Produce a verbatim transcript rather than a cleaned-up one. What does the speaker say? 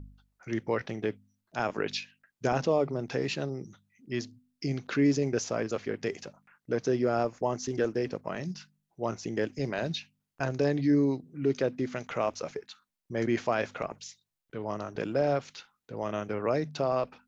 reporting the average. Data augmentation is increasing the size of your data. Let's say you have one single data point, one single image, and then you look at different crops of it, maybe five crops. The one on the left, the one on the right top,